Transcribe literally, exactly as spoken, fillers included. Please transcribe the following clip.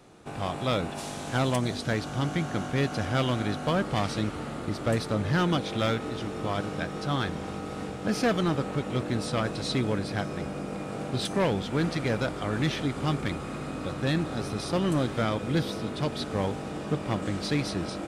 part load. How long it stays pumping compared to how long it is bypassing is based on how much load is required at that time. Let's have another quick look inside to see what is happening. The scrolls, when together, are initially pumping, but then as the solenoid valve lifts the top scroll, the pumping ceases.